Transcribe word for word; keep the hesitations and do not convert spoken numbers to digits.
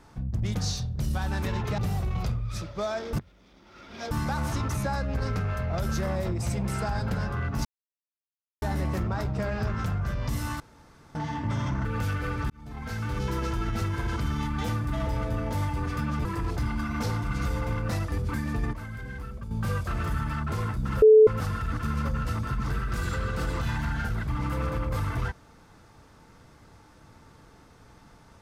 Beach, Pan America, Football, Bart Simpson, O J Simpson, Janet and Michael.